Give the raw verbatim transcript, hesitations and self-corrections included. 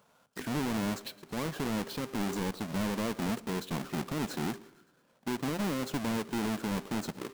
If anyone asked, why should I accept the results of valid arguments based on true premises, we can only answer by appealing to our principle.